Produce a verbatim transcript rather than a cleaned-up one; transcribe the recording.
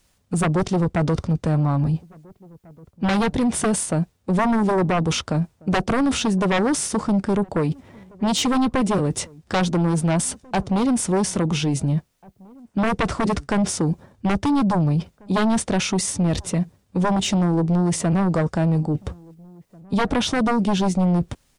заботливо подоткнутая мамой. «Моя принцесса», — вымолвила бабушка, дотронувшись до волос сухонькой рукой. «Ничего не поделать, каждому из нас отмерен свой срок жизни. Мой подходит к концу, но ты не думай, я не страшусь смерти», — вымученно улыбнулась она уголками губ. «Я прошла долгий жизненный путь,